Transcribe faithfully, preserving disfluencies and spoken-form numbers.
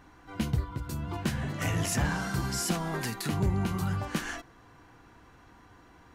Elsa sans détour.